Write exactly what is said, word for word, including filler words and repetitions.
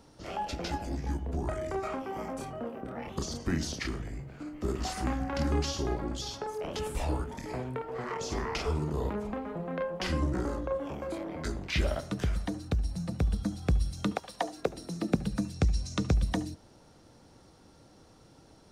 Tickle your brain. A space journey that is for you dear souls to party. So turn up, tune in, and jack.